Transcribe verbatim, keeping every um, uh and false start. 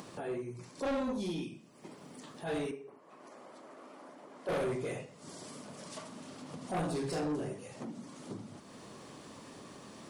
係公義，係對嘅，按照真理嘅。